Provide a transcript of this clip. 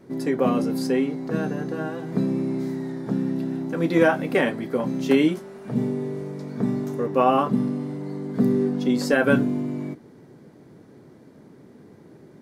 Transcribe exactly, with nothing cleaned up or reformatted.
two bars of C, da, da, da. Then we do that again. We've got G for a bar, G seven,